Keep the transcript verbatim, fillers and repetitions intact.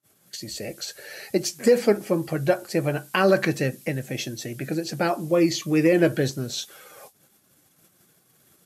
sixty-six. It's different from productive and allocative inefficiency because it's about waste within a business